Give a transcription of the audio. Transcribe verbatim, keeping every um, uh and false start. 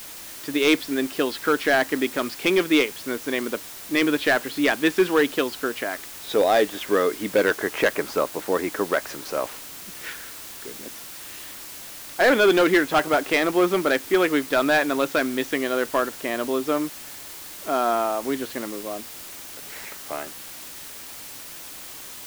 to the apes and then kills Kerchak and becomes King of the Apes, and that's the name of the name of the chapter. So yeah, this is where he kills Kerchak. So I just wrote, he better Kerchak himself before he corrects himself. Goodness. I have another note here to talk about cannibalism, but I feel like we've done that, and unless I'm missing another part of cannibalism, uh, we're just going to move on. Fine.